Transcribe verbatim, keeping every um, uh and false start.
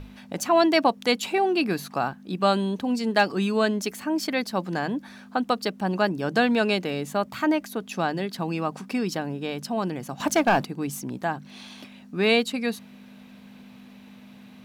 창원대 법대 최용기 교수가 이번 통진당 의원직 상실을 처분한 헌법재판관 여덟 명에 대해서 탄핵소추안을 정의와 국회의장에게 청원을 해서 화제가 되고 있습니다. 왜 최 교수